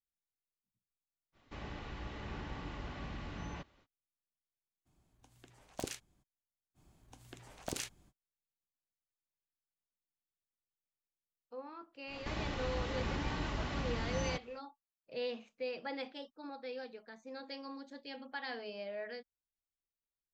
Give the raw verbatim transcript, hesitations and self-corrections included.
Ok, oye, no, no he tenido la oportunidad de verlo. Este, bueno, es que como te digo, yo casi no tengo mucho tiempo para ver